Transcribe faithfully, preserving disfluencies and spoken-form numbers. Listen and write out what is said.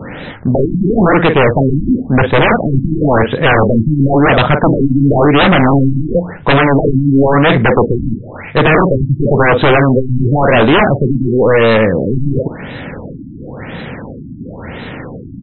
Horrek eta bezala, bajatzen da baina komunitario honek beko eta horrek zelan realidad